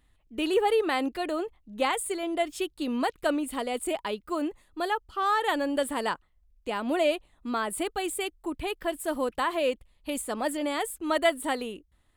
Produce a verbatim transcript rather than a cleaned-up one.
Delivery मॅनकडून gas सिलिंडरची किंमत कमी झाल्याचे ऐकून मला फार आनंद झाला, त्यामुळे माझे पैसे कुठे खर्च होत आहेत हे समजण्यास मदत झाली.